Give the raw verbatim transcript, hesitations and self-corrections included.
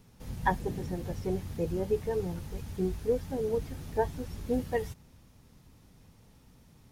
Hace presentaciones periódicamente, incluso en muchos casos in persona.